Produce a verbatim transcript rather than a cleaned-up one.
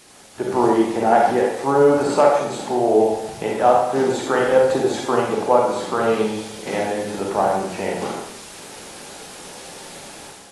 debris cannot get through the suction spool and up through the screen, up to the screen to plug the screen and into the priming chamber.